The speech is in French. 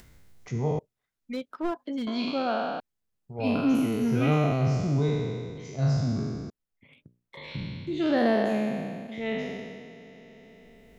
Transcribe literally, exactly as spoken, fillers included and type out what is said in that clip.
Tu vois? Mais quoi? J'ai dit quoi? Voilà, c'est c'est vraiment un souhait, c'est un souhait. Toujours la